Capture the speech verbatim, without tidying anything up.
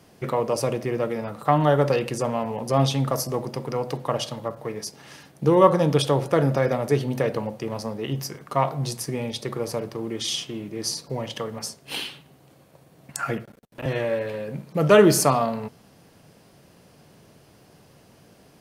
果を出されているだけでなく、考え方や生き様も斬新かつ独特で男からしてもかっこいいです。同学年としてお二人の対談がぜひ見たいと思っていますので、いつか実現してくださると嬉しいです。応援しております。はい。えーまあ、ダルビッシュさん